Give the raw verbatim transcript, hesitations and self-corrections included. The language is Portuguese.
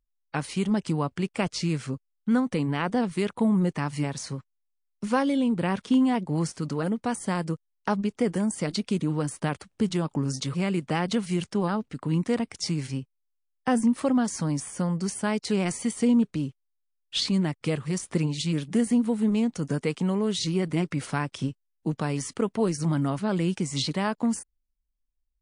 afirma que o aplicativo não tem nada a ver com o metaverso. Vale lembrar que em agosto do ano passado, a ByteDance adquiriu a startup de óculos de realidade virtual Pico Interactive. As informações são do site S C M P. China quer restringir desenvolvimento da tecnologia Deepfake. O país propôs uma nova lei que exigirá a cons